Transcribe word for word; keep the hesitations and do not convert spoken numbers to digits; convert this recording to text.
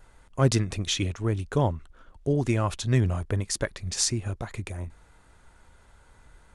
I didn't think she had really gone. All the afternoon I've been expecting to see her back again.